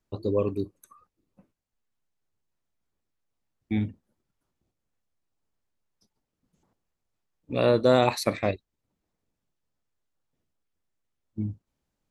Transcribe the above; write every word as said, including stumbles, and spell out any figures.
حط برضو. مم. آه، ده احسن حاجه. مم.